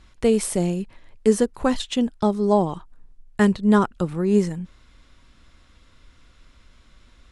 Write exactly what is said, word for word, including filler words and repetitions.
they say, is a question of law, and not of reason.